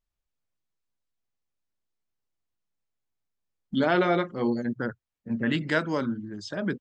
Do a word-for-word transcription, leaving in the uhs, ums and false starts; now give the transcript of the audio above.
لا لا لا، هو انت انت ليك جدول ثابت